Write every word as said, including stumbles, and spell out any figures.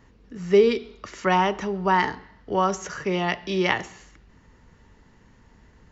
The flat one was here, yes.